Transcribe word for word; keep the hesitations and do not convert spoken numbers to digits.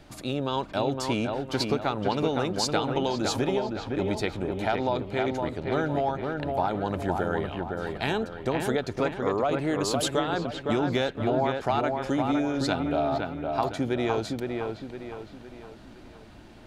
E-mount L T. Just click on one of the links down below this video. You'll be taken to a catalog page where you can learn more and buy one of your very own. And don't forget to click right here to subscribe. You'll get more product previews and uh, how-to videos.